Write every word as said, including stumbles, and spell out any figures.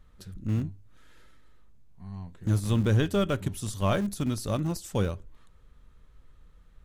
Mhm. Ah, okay. Also so ein Behälter, da kippst du es rein, zündest an, hast Feuer.